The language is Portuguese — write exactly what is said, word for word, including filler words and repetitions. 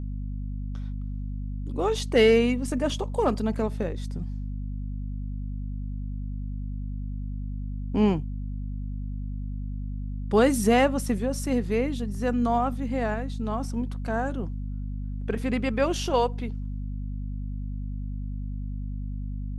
Gostei. Você gastou quanto naquela festa? Hum. Pois é, você viu a cerveja? dezenove reais. Nossa, muito caro. Preferi beber o chopp.